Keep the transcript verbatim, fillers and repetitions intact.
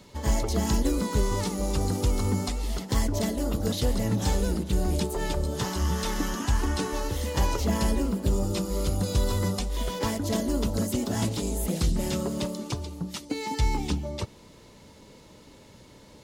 Ajalugo, Ajalugo, show them how you do it. Ah, Ajalugo, Ajalugo, Zibaki, Sembeo.